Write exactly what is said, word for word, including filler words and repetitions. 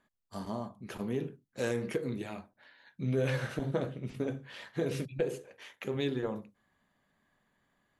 Aha, ein Kamel? Äh, ein, Ka- ja. Ne, ne, Chamäleon.